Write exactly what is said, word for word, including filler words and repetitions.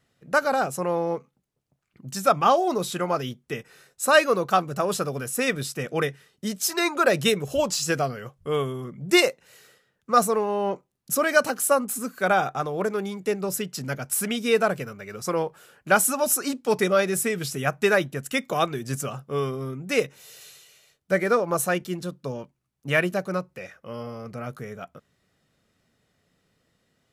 だからその実は魔王の城まで行って最後の幹部倒したとこでセーブして俺いちねんぐらいゲーム放置してたのよ。うんでまあそのそれがたくさん続くからあの俺の任天堂スイッチなんか積みゲーだらけなんだけど、そのラスボス一歩手前でセーブしてやってないってやつ結構あんのよ実は。うんでだけどまあ最近ちょっとやりたくなって、うんドラクエが